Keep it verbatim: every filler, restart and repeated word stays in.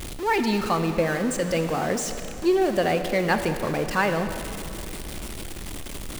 Why do you call me Baron? Said Danglars. You know that I care nothing for my title.